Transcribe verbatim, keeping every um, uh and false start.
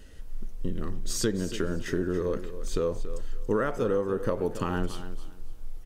you know, signature intruder look. So we'll wrap that over a couple of times.